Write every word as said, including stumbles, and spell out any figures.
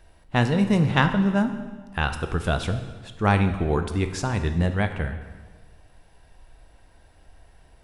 "Has anything happened to them?" asked the professor, striding towards the excited Ned Rector.